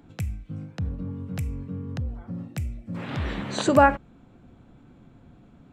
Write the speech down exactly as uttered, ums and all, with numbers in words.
सुबह